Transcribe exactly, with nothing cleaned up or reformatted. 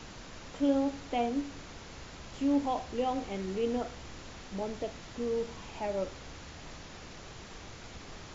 Cleo Thang, Chew Hock Leong and Leonard Montague Harrod